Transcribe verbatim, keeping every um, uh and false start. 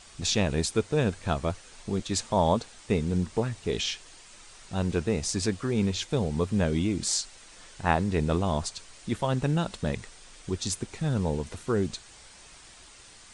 The shell is the third cover, which is hard, thin and blackish. Under this is a greenish film of no use, and in the last you find the nutmeg, which is the kernel of the fruit.